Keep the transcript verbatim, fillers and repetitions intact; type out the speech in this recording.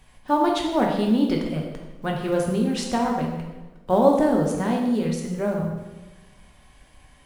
How much more he needed it when he was near starving, all those nine years in Rome.